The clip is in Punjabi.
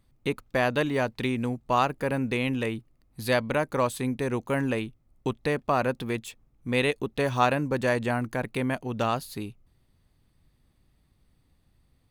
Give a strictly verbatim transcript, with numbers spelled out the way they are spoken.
ਇੱਕ ਪੈਦਲ ਯਾਤਰੀ ਨੂੰ ਪਾਰ ਕਰਨ ਦੇਣ ਲਈ ਜ਼ੈਬਰਾ ਕਰਾਸਿੰਗ 'ਤੇ ਰੁਕਣ ਲਈ ਉੱਤੇ ਭਾਰਤ ਵਿੱਚ ਮੇਰੇ ਉੱਤੇ ਹਾਰਨ ਵਜਾਏ ਜਾਣ ਕਰਕੇ ਮੈਂ ਉਦਾਸ ਸੀ।